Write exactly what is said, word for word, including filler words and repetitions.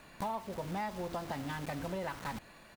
พ่อกูกับแม่กูตอนแต่งงานกันก็ไม่ได้รักกัน